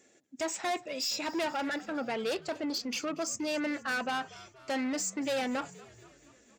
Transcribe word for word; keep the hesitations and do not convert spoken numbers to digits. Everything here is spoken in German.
Deshalb, ich habe mir auch am Anfang überlegt, ob wir nicht einen Schulbus nehmen, aber dann müssten wir ja noch